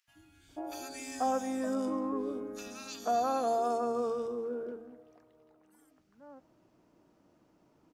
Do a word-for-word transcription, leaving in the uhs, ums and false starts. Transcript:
of you. Oh.